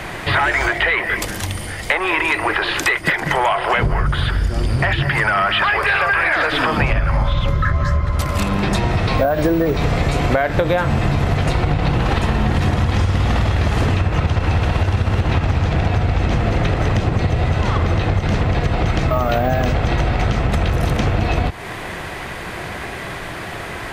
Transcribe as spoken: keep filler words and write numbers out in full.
Hiding the tape. Any idiot with a stick can pull off wet works. Espionage is what separates us from the animals. बैठ जल्दी. बैठ तो क्या? हाँ